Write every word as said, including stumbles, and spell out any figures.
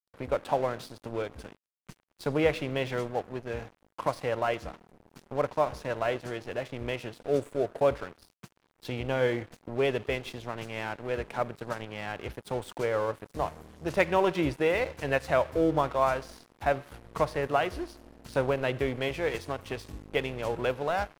we've got tolerances to work to. So we actually measure what with a crosshair laser. And what a crosshair laser is, it actually measures all four quadrants. So you know where the bench is running out, where the cupboards are running out, if it's all square or if it's not. The technology is there, and that's how all my guys have crosshair lasers. So when they do measure, it's not just getting the old level out,